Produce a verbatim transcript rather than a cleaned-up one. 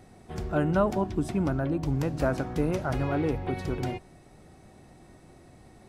अर्नव और खुशी मनाली घूमने जा सकते हैं आने वाले एपिसोड में।